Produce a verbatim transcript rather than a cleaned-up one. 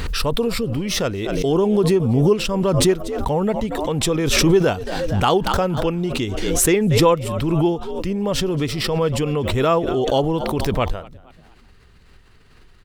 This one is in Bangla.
সতেরোশো দুই সালে ঔরঙ্গজেব মুঘল সাম্রাজ্যের কর্ণাটিক অঞ্চলের সুবেদার দাউদ খান পন্নীকে সেন্ট জর্জ দুর্গ তিন মাসেরও বেশি সময়ের জন্য ঘেরাও ও অবরোধ করতে পাঠান।